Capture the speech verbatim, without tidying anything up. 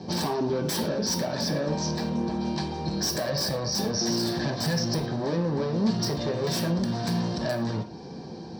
founded uh, SkySales. SkySales is a fantastic win-win situation. Um,